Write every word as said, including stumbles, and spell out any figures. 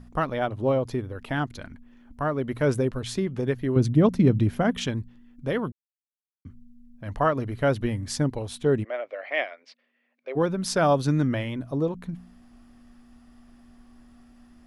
partly out of loyalty to their captain, partly because they perceived that if he was guilty of defection, they were, and partly because, being simple, sturdy men of their hands, they were themselves in the main a little confused.